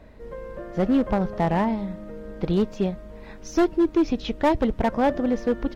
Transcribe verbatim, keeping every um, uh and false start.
За ней упала вторая, третья. Сотни тысяч капель прокладывали свой путь